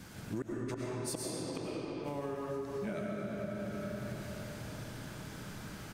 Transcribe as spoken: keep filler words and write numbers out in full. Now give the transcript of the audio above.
Or, yeah.